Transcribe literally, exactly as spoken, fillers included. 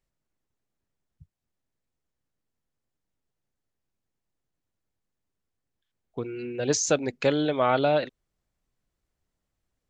كنا لسه بنتكلم على